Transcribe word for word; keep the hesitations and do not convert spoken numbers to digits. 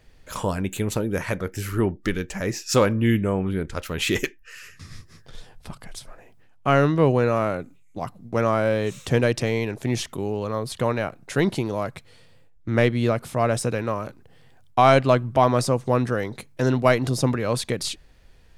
Heineken or something that had like this real bitter taste. So I knew no one was going to touch my shit. Fuck, that's funny. I remember when I like when I turned eighteen and finished school and I was going out drinking, like maybe like Friday, Saturday night, I'd like buy myself one drink and then wait until somebody else gets